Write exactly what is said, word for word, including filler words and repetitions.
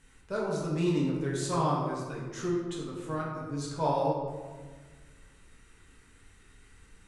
That was the meaning of their song as they trooped to the front of his call.